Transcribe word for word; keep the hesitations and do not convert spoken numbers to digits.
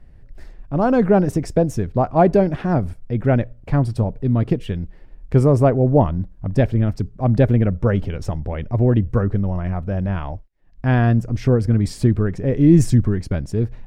And I know granite's expensive. Like, I don't have a granite countertop in my kitchen because I was like, well, one, I'm definitely gonna have to, I'm definitely gonna break it at some point. I've already broken the one I have there now, and I'm sure it's gonna be super. It is super expensive,